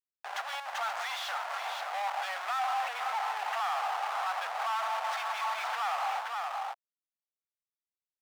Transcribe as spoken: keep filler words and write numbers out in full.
Twin transition of the Love eight four four Club and the Club T P C Club. Club.